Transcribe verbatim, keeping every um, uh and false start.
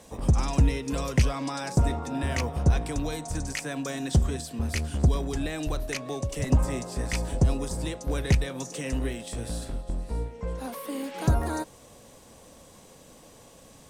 I don't need no drama, I stick the narrow. I can wait till December and it's Christmas, where we learn what the book can teach us, and we sleep where the devil can reach us.